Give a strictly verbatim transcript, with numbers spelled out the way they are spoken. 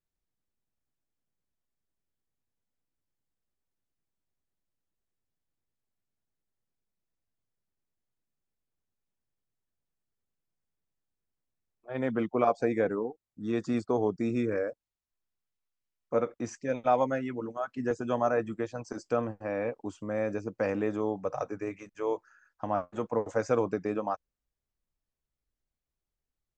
नहीं नहीं, बिल्कुल आप सही कह रहे हो। ये चीज तो होती ही है। पर इसके अलावा मैं ये बोलूंगा कि जैसे जो हमारा एजुकेशन सिस्टम है उसमें जैसे पहले जो बताते थे कि जो हमारे जो प्रोफेसर होते थे, जो